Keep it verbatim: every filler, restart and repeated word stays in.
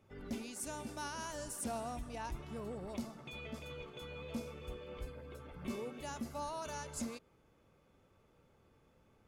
Midsommar som jag går, nog där fara till